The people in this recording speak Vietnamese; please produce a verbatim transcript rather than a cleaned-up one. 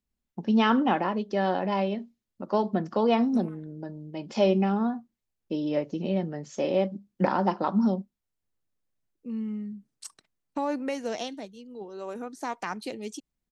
một cái nhóm nào đó đi chơi ở đây á, mà cô mình cố gắng Dạ. mình mình maintain nó, thì ờ, chị nghĩ là mình sẽ đỡ lạc lõng hơn. Ừm. Thôi bây giờ em phải đi ngủ rồi, hôm sau tám chuyện với chị.